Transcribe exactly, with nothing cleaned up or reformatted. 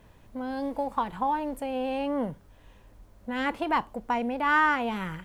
มึงกูขอโทษจริงๆนะที่แบบกูไปไม่ได้อ่ะ